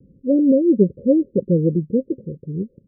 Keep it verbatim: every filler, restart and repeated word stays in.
One knows, of course, that there will be difficulties.